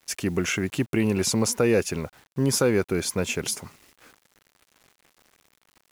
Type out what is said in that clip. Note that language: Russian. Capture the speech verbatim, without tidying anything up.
большевики приняли самостоятельно, не советуясь с начальством.